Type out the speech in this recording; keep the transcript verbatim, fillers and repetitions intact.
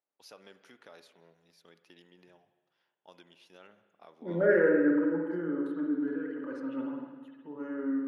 concerne même plus car ils sont ils ont été éliminés en en demi-finale, à Ouais, voir, heu il y a il y a pas non plus, heu, Ousmane Dembélé avec le Paris Saint-Germain qui pourrait, heu